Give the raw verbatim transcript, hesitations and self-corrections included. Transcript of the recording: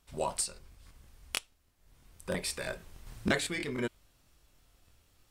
Watson. Thanks, Dad. Next week I'm going to